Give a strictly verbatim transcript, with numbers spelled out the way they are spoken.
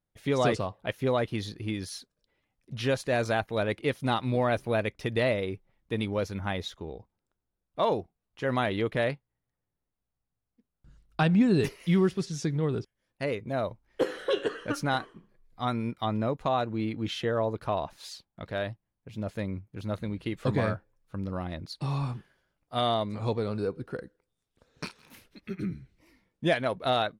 I feel Still like tall. I feel like he's he's just as athletic, if not more athletic today than he was in high school. Oh, Jeremiah, you okay? I muted it. You were supposed to just ignore this. Hey, no. That's not on on No Pod. We we share all the coughs. Okay, there's nothing there's nothing we keep from okay. our from the Ryans. Oh, um, I hope I don't do that with Craig. yeah, no. Uh,